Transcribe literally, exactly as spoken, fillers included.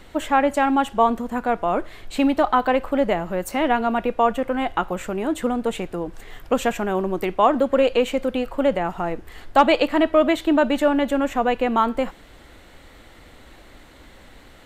সাড়ে চার মাস বন্ধ থাকার পর সীমিত আকারে খুলে দেওয়া হয়েছে রাঙ্গামাটি পর্যটনের আকর্ষণীয় ঝুলন্ত সেতু। প্রশাসনের অনুমতির পর দুপুরে এই সেতুটি খুলে দেওয়া হয়। তবে এখানে প্রবেশ কিংবা বিচরণের জন্য সবাইকে মানতে